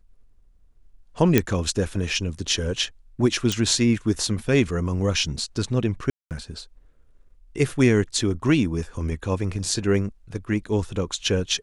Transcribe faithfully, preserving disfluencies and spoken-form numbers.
Homyakov's definition of the Church, which was received with some favor among Russians, does not improve matters. If we are to agree with Homyakov in considering the Greek Orthodox Church